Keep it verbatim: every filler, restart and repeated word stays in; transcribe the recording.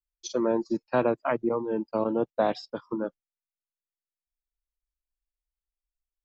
من زودتر از ایام امتحانات درس بخونم.